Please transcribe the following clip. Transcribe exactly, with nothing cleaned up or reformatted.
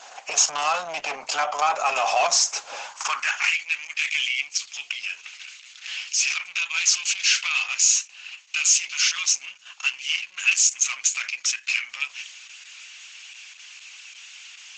es mal mit dem Klapprad à la Horst von der eigenen Mutter geliehen zu probieren. Sie hatten dabei so viel Spaß, dass sie beschlossen, an jedem ersten Samstag im September